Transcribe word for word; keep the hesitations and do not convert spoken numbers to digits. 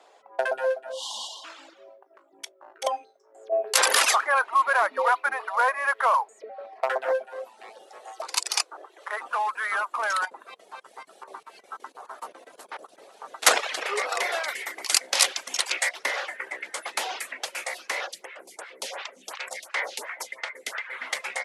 Okay, let's move it out. Your weapon is ready to go. Okay, soldier, you have clearance.